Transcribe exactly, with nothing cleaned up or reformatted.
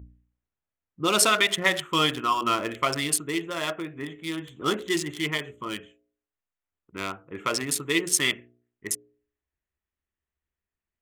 Não necessariamente hedge fund não, né, eles fazem isso desde a época desde que antes antes de existir hedge fund, né, eles fazem isso desde sempre. Esse